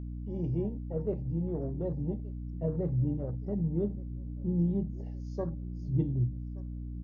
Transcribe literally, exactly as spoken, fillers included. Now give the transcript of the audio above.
ihi ad ak-d-iniɣ ula d nekk ad ak-d-iniɣ tanemmirt imi iyi-d-tḥesseḍ zgelli.